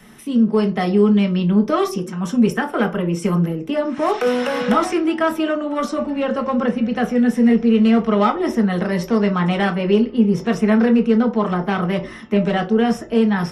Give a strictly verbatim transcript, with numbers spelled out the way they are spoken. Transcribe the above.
cincuenta y uno minutos y echamos un vistazo a la previsión del tiempo. Nos indica cielo nuboso cubierto con precipitaciones en el Pirineo probables, en el resto de manera débil y dispersarán remitiendo por la tarde. Temperaturas en